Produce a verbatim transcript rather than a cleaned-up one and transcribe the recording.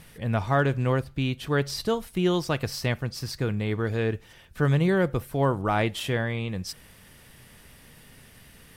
in the heart of North Beach, where it still feels like a San Francisco neighborhood from an era before ride-sharing and